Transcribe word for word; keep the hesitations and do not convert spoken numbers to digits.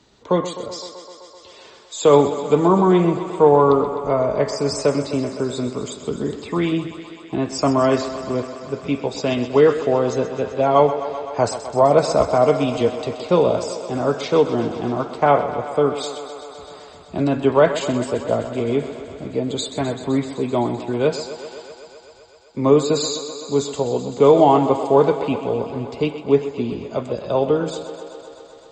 approach this. So the murmuring for uh, Exodus seventeen occurs in verse thirty-three, and it's summarized with the people saying, "Wherefore is it that thou hast brought us up out of Egypt to kill us and our children and our cattle with thirst?" And the directions that God gave, again, just kind of briefly going through this. Moses was told, "Go on before the people and take with thee of the elders